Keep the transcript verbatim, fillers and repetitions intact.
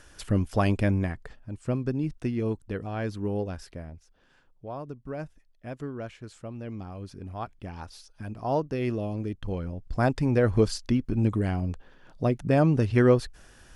from flank and neck, and from beneath the yoke their eyes roll askance, while the breath ever rushes from their mouths in hot gasps, and all day long they toil, planting their hoofs deep in the ground. Like them the heroes